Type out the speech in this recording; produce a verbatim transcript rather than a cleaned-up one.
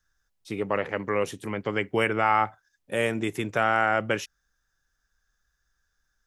Sí que, por ejemplo, los instrumentos de cuerda en distintas versiones